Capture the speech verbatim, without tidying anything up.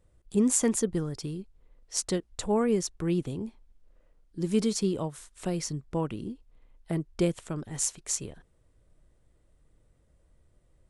insensibility, stertorous breathing, lividity of face and body, and death from asphyxia.